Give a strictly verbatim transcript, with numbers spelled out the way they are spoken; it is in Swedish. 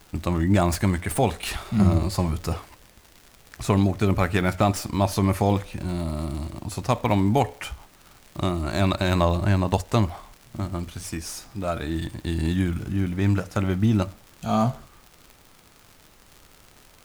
Utan det var ju ganska mycket folk mm. eh, som var ute. Så de åkte till en parkeringsplats, massor med folk. Eh, och så tappade de bort eh, en, ena, ena dottern. Eh, precis där i, i jul, julvimlet, eller vid bilen. Ja.